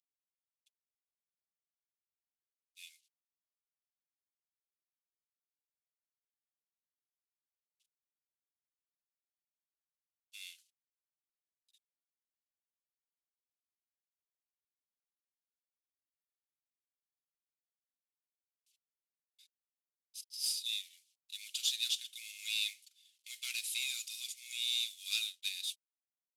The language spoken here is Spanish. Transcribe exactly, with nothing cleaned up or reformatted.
Sí, hay muchos sitios que es como muy, muy parecido, todos muy iguales.